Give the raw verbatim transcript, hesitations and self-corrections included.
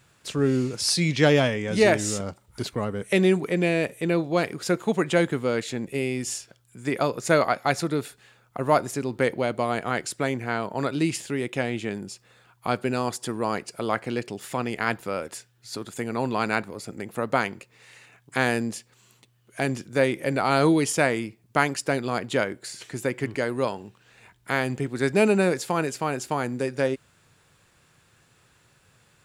through C J A, as yes. you uh, describe it. And in in a in a way, so Corporate Joker version is the so I, I sort of I write this little bit whereby I explain how on at least three occasions I've been asked to write a, like a little funny advert sort of thing, an online advert or something for a bank, and and they and I always say banks don't like jokes because they could mm. go wrong, and people say no no no it's fine it's fine it's fine they they.